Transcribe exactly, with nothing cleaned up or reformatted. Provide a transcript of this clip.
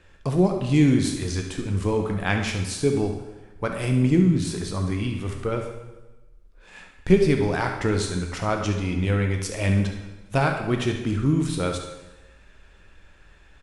Of what use is it to invoke an ancient sibyl when a muse is on the eve of birth? Pitiable actress in a tragedy nearing its end, that which it behooves us